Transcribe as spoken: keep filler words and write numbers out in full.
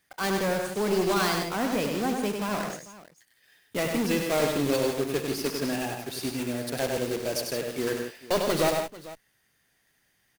under forty-one. R J, you like Zay Flowers? Yeah, I think Zay Flowers can go over fifty-six and a half receiving yards, so I have it as a best bet here. Baltimore's off.